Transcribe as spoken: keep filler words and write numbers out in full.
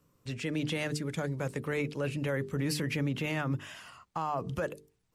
to Jimmy Jams. You were talking about the great legendary producer Jimmy Jam. Uh, but